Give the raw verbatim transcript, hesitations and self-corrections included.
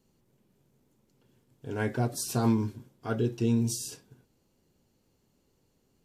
And I got some other things